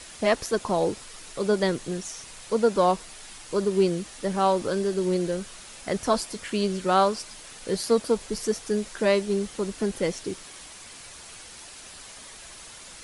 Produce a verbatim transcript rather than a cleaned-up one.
Perhaps the cold, or the dampness, or the dark, or the wind that howled under the window and tossed the trees roused a sort of persistent craving for the fantastic.